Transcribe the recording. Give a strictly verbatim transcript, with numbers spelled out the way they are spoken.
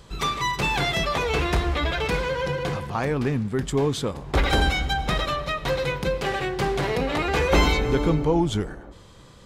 A violin virtuoso. The composer.